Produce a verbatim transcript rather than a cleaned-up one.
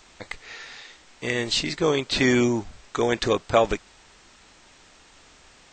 and she's going to go into a pelvic